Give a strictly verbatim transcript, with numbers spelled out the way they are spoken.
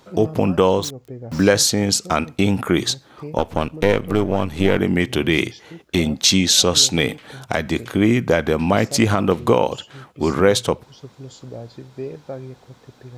open doors, blessings, and increase upon everyone hearing me today. In Jesus' name, I decree that the mighty hand of God will rest upon